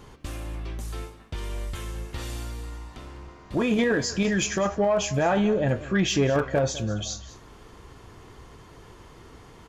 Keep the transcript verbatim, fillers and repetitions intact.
We here at Skeeter's Truck Wash value and appreciate our customers.